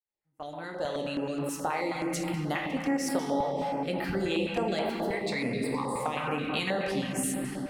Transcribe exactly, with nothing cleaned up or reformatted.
Vulnerability will inspire you to connect with your soul and create the life of your dreams while finding inner peace,